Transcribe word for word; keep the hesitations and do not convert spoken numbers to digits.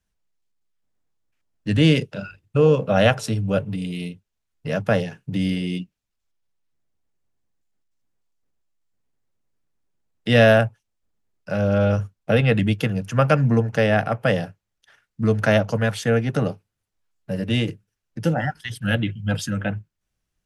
Jadi eh, itu layak sih buat di di apa ya? Di ya eh, paling ya dibikin gitu. Cuma kan belum kayak apa ya? Belum kayak komersil gitu loh. Nah, jadi itu layak sih sebenarnya dikomersilkan.